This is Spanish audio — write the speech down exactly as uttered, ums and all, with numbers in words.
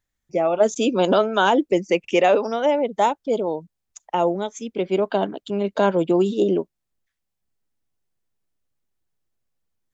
Y ahora sí, menos mal, pensé que era uno de verdad, pero aún así prefiero quedarme aquí en el carro, yo vigilo.